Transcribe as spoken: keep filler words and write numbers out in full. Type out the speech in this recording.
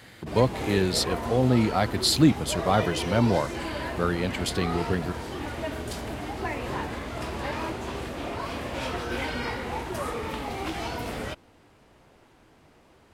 The book is If Only I Could Sleep, a survivor's memoir. Very interesting. We'll bring her.